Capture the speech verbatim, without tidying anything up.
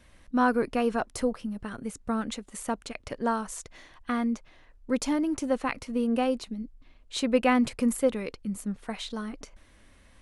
Margaret gave up talking about this branch of the subject at last, and, returning to the fact of the engagement, she began to consider it in some fresh light.